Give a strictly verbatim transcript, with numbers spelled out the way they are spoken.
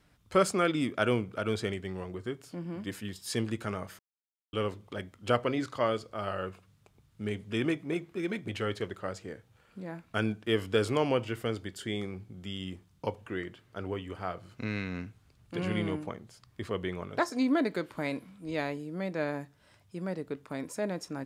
Personally, I don't I don't see anything wrong with it. Mm-hmm. If you simply kind of a lot of like Japanese cars are make they make make they make majority of the cars here. Yeah. And if there's not much difference between the upgrade and what you have, mm. there's mm. really no point. If we're being honest, that's you made a good point. Yeah, you made a you made a good point. Say no to